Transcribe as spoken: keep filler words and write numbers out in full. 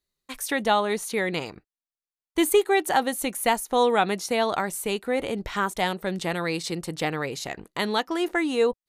extra dollars to your name. The secrets of a successful rummage sale are sacred and passed down from generation to generation. And luckily for you,